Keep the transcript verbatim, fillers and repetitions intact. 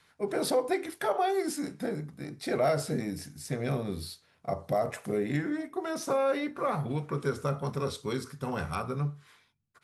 O pessoal tem que ficar mais, tem- tem- tirar esse, ser menos apático aí e começar a ir para a rua protestar contra as coisas que estão erradas, não?